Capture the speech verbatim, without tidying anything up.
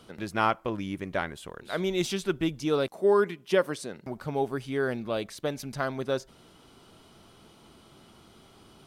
does not believe in dinosaurs. I mean, it's just a big deal. Like, Cord Jefferson would come over here and, like, spend some time with us.